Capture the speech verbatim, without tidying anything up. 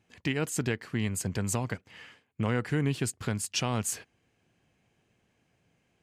Die Ärzte der Queen sind in Sorge. Neuer König ist Prinz Charles.